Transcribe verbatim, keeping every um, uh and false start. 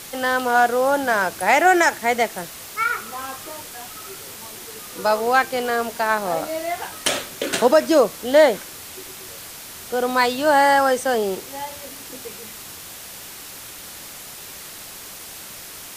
नाम है रौनक है। रौनक है देखा बबुआ के नाम का हो हो बज्जो ले तोर माइयो है वैसे ही।